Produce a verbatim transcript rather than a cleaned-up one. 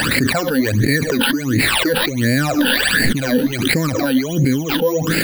recovery and if it's really stressing you out, you know, you're trying to pay your bills, well,